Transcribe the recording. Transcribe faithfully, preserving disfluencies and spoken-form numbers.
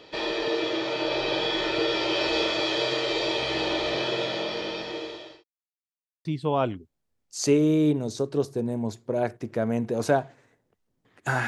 Hizo algo. Sí, nosotros tenemos prácticamente, o sea,